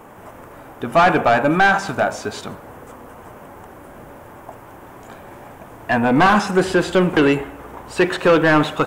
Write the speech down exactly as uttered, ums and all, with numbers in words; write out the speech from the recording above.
divided by the mass of that system. And the mass of the system, really, six kilograms plus